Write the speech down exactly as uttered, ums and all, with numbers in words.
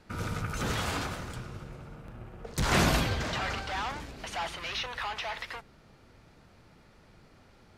Target down. Assassination contract complete.